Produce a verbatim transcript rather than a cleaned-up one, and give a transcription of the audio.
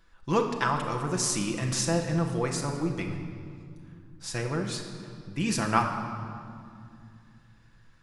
looked out over the sea, and said in a voice of weeping, "Sailors, these are not